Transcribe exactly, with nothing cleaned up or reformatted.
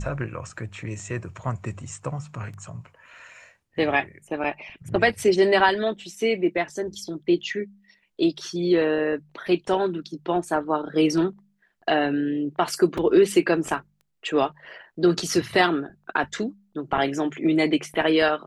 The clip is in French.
responsable lorsque tu essaies de prendre tes distances, par exemple. C'est vrai, Et- c'est vrai. Parce qu'en fait, c'est généralement, tu sais, des personnes qui sont têtues et qui euh, prétendent ou qui pensent avoir raison euh, parce que pour eux, c'est comme ça, tu vois. Donc, ils se ferment à tout. Donc, par exemple, une aide extérieure